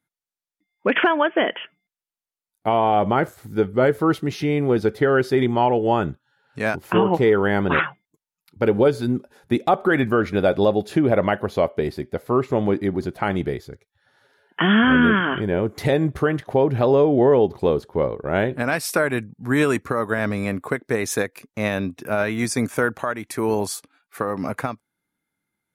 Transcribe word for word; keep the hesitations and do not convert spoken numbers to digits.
Which one was it? Uh, my the my first machine was a T R S eighty Model One. Yeah, four K oh, RAM in wow. it. But it wasn't the upgraded version of that. Level two had a Microsoft Basic. The first one was it was a tiny Basic. Ah, it, you know, ten print quote hello world close quote, right? And I started really programming in Quick Basic and uh, using third party tools from a company